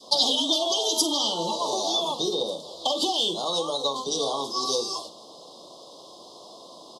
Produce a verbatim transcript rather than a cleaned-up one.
Hey, you gonna make it tomorrow? Yeah, I'm gonna be there. Okay. Not only am I gonna be there, I'm gonna be there.